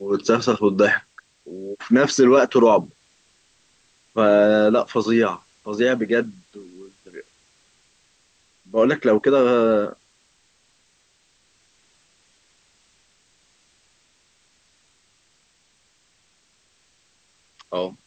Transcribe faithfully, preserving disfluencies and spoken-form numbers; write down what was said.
وتسخسخ والضحك، وفي نفس الوقت رعب. فلا، فظيع فظيع بجد. بقول لك لو كده. اه